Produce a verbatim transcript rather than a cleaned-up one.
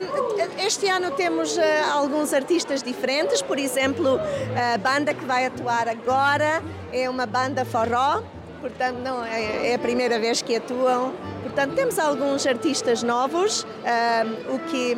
Este ano temos uh, alguns artistas diferentes, por exemplo, a banda que vai atuar agora é uma banda forró, portanto não, é, é a primeira vez que atuam. Portanto, temos alguns artistas novos, uh, o que